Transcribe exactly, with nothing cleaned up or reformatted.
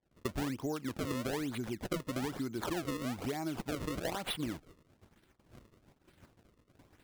Supreme Court in the coming days is expected to issue a decision in Janus versus Watson.